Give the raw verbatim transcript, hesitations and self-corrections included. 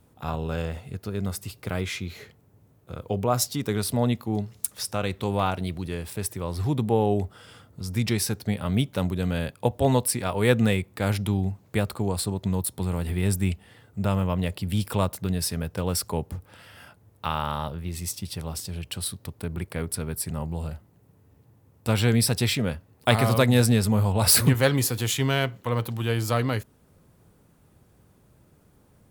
ale je to jedna z tých krajších oblastí, takže v Smolníku v starej továrni bude festival s hudbou, s dý džej setmi a my tam budeme o polnoci a o jednej každú piatkovú a sobotnú noc pozorovať hviezdy. Dáme vám nejaký výklad, donesieme teleskop a vy zistíte vlastne, že čo sú to tie blikajúce veci na oblohe. Takže my sa tešíme. Aj keď to tak neznie z môjho hlasu. Veľmi sa tešíme, podľa mňa to bude aj zaujímavé.